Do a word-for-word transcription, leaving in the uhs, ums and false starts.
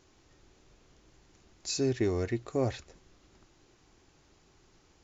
cirio рекорд